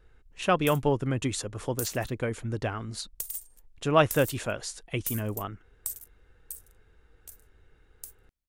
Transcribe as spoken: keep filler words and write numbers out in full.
Shall be on board the Medusa before this letter go from the Downs. July thirty-first, eighteen oh one.